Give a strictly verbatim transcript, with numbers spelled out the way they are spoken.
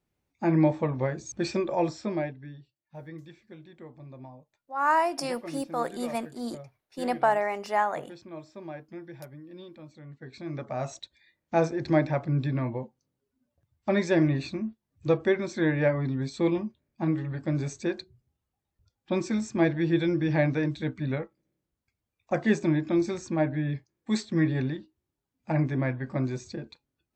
and muffled voice. Patient also might be having difficulty to open the mouth. Why do people even eat peanut butter and jelly? The patient also might not be having any tonsil infection in the past, as it might happen de novo. On examination, the peritonsil area will be swollen and will be congested. Tonsils might be hidden behind the anterior pillar. Occasionally, tonsils might be pushed medially and they might be congested.